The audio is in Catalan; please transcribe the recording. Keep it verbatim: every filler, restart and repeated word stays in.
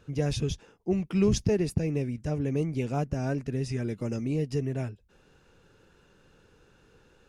Enllaços. Un clúster està inevitablement lligat a altres i a l'economia general.